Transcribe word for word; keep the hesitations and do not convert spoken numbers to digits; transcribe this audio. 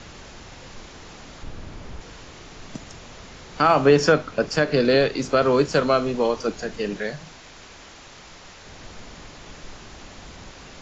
हाँ बेशक अच्छा खेले, इस बार रोहित शर्मा भी बहुत अच्छा खेल रहे हैं।